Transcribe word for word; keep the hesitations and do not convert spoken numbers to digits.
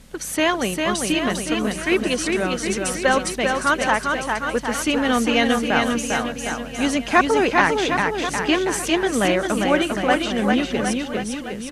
of sailing, or seamen from the previous drone is expelled to make contact with the semen on the end of ballast. Using capillary action, skim the semen layer, avoiding collection of mucus.